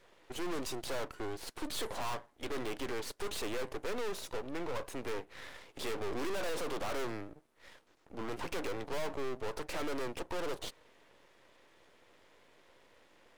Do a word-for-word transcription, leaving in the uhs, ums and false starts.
요즘은 진짜 그 스포츠 과학 이런 얘기를 스포츠 얘기할 때 빼놓을 수가 없는 것 같은데, 이제 뭐 우리나라에서도 나름 물론 합격 연구하고 뭐 어떻게 하면은 조금이라도